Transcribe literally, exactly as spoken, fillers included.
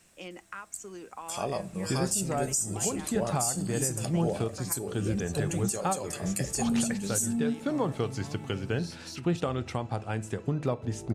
In rund vier Tagen wäre der siebenundvierzigste Präsident der U S A gewesen, auch gleichzeitig der fünfundvierzigste Präsident. Sprich, Donald Trump hat eins der unglaublichsten